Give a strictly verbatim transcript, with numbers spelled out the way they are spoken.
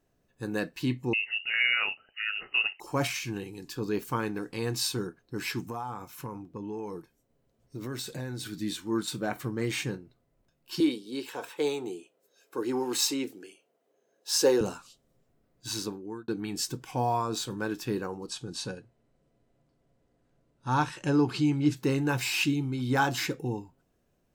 and that people questioning until they find their answer, their shuvah from the Lord. The verse ends with these words of affirmation. Ki yichacheni, for he will receive me. Selah. This is a word that means to pause or meditate on what's been said. Ach Elohim yifdei nafshi miyad she'ol.